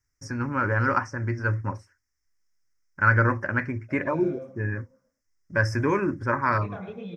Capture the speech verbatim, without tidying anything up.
ان هم بيعملوا احسن بيتزا في مصر. انا جربت اماكن كتير قوي، بس بس دول بصراحه